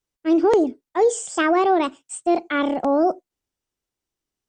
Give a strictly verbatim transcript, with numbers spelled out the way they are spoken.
Mae'n hwyr, oes llawer o restr ar ôl